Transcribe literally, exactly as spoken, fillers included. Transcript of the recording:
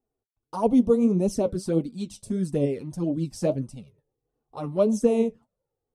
I'll be bringing this episode each Tuesday until week seventeen. On Wednesday,